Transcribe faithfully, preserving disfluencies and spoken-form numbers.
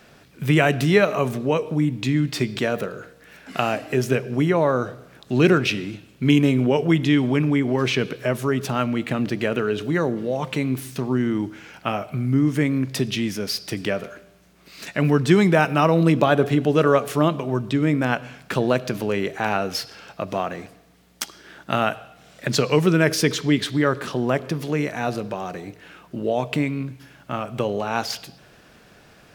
The idea of what we do together uh, is that we are liturgy, meaning what we do when we worship every time we come together is we are walking through uh, moving to Jesus together. And we're doing that not only by the people that are up front, but we're doing that collectively as a body. Uh, and so over the next six weeks, we are collectively as a body walking uh, the last